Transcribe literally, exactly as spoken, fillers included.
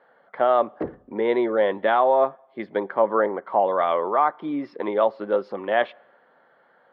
com. Manny Randhawa, he's been covering the Colorado Rockies, and he also does some national